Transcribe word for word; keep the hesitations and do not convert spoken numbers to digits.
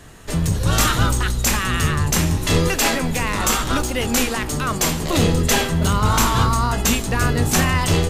Look at them guys looking at me like I'm a fool. Nah, deep down inside,